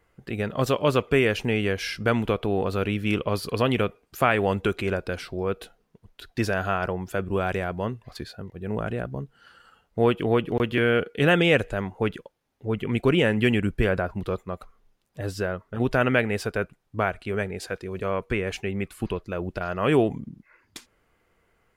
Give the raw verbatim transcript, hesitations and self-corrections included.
Igen, az a, az a pé es négyes bemutató, az a reveal, az, az annyira fájóan tökéletes volt, tizenhárom februárjában, azt hiszem, vagy januárjában, hogy, hogy, hogy én nem értem, hogy, hogy amikor ilyen gyönyörű példát mutatnak ezzel, meg utána megnézheted, bárki megnézheti, hogy a pé es négy mit futott le utána. Jó,